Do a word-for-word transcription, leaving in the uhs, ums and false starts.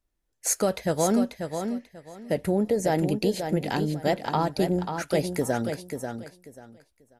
Scott Heron, Scott Heron vertonte sein Gedicht mit einem rapartigen Sprechgesang.